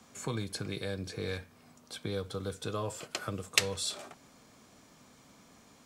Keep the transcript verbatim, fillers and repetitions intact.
fully to the end here to be able to lift it off, and of course